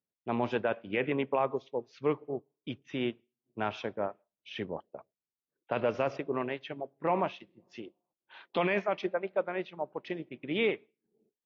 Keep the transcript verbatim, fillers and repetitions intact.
nam može dati jedini blagoslov, svrhu i cilj našega života. Tada zasigurno nećemo promašiti cilj. To ne znači da nikada nećemo počiniti grijeh,